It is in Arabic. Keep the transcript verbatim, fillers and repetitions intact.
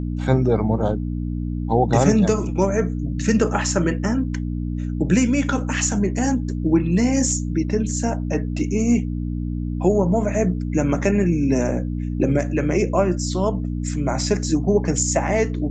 ديفندر مرعب. هو كمان ديفندر يعني... مرعب. ديفندر احسن من انت، وبلاي ميكر احسن من انت. والناس بتنسى قد ايه هو مرعب لما كان لما لما اي اي اتصاب في مع سيلتز، وهو كان ساعات